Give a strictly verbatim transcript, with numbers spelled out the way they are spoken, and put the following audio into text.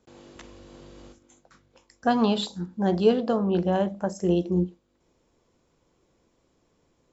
конечно надежда умиляет последний